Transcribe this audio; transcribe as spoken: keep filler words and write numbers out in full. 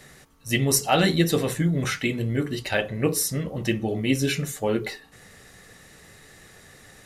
Sie muss alle ihr zur Verfügung stehenden Möglichkeiten nutzen und dem burmesischen Volk